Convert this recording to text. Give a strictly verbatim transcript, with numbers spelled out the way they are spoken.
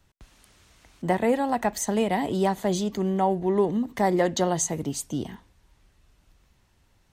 Darrere la capçalera hi ha afegit un nou volum que allotja la sagristia.